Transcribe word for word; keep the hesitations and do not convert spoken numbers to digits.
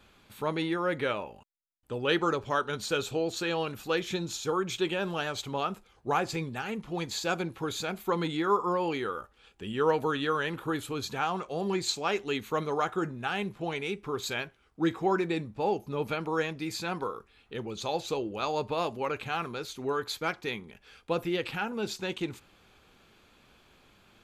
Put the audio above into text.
from a year ago. The Labor Department says wholesale inflation surged again last month, rising nine point seven percent from a year earlier. The year-over-year increase was down only slightly from the record nine point eight percent recorded in both November and December. It was also well above what economists were expecting. But the economists think inflation